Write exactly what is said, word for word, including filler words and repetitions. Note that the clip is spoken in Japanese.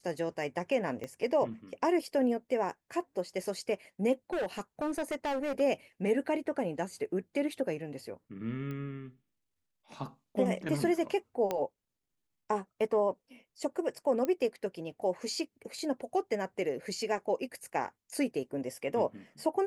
た状態だけなんですけど、うんうん、ある人によってはカットして、そして根っこを発根させた上でメルカリとかに出して売ってる人がいるんですよ。うーん。発根ってで、で、それで結構、あ、えっと、植物、こう伸びていくときに、こう、節、節のポコってなってる節が、こう、いくつかついていくんですけど、うんうん、そこ